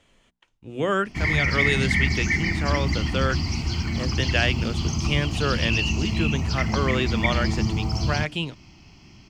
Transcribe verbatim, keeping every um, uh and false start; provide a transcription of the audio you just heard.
Word coming out earlier this week that King Charles the Third has been diagnosed with cancer and is believed to have been caught early. The monarch said to be cracking